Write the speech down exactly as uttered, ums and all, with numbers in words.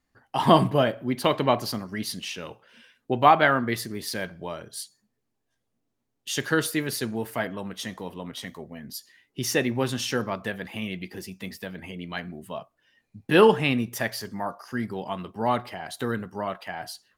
Um, but we talked about this on a recent show. What Bob Arum basically said was Shakur Stevenson will fight Lomachenko if Lomachenko wins. He said he wasn't sure about Devin Haney because he thinks Devin Haney might move up. Bill Haney texted Mark Kriegel on the broadcast, during the broadcast,